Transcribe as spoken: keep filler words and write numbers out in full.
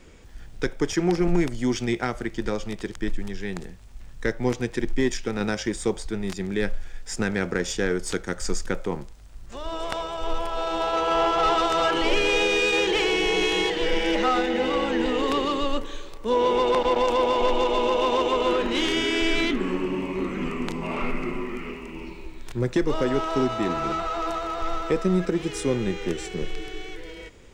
Так почему же мы в Южной Африке должны терпеть унижение? Как можно терпеть, что на нашей собственной земле с нами обращаются как со скотом? Макеба поет колыбельную. Это не традиционная песня.